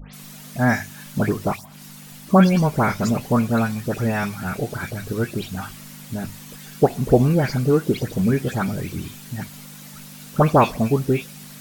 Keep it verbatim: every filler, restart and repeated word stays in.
อ่ามาดูต่อข้อนี้มาฝากสำหรับคนกำลังจะพยายามหาโอกาสทางธุรกิจเนาะนะผมผมอยากทำธุรกิจแต่ผมไม่รู้จะทำอะไรดีนะคำตอบของคุณปิ๊ก